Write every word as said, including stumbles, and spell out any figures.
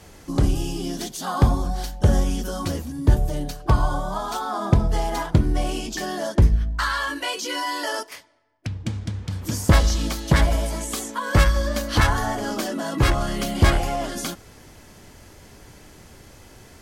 We the tone, but even with nothing on, that I made you look, I made you look. Versace dress, oh, harder with my morning hair.